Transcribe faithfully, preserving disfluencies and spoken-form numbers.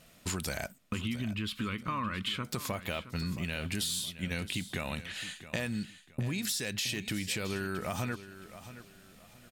over that. Like you that. can just be like, all right, shut the fuck up and, you know, just, you know, keep going. And we've said shit to each other a hundred